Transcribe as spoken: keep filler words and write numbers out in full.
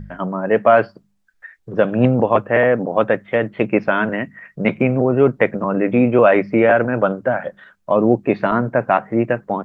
हमारे पास जमीन बहुत है, बहुत अच्छे अच्छे किसान हैं, लेकिन वो जो टेक्नोलॉजी जो आईसीआर में बनता है और वो किसान तक आखिरी तक पहुंच